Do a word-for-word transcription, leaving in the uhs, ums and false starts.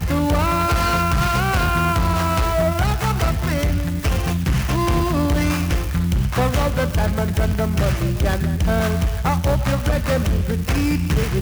Diamonds and the money and pearl. I hope you reggae music keeps me